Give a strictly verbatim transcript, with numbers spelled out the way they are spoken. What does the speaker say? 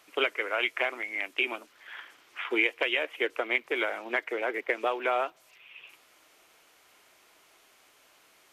por la quebrada del Carmen, en Antímano. Fui hasta allá, ciertamente la, una quebrada que está embaulada.